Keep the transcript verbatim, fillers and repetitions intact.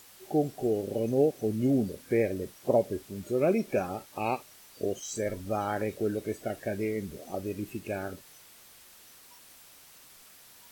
concorrono, ognuno per le proprie funzionalità, a osservare quello che sta accadendo, a verificare